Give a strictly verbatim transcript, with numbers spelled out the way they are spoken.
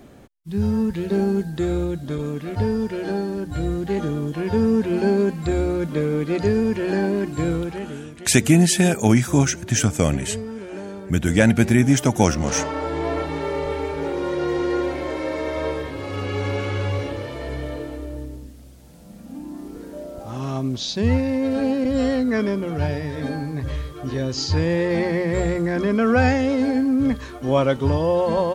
Ξεκίνησε ο ήχος της οθόνης με τον Γιάννη Πετρίδη στο Κόσμος. I'm singing in the rain, just singing in the rain. What a glory.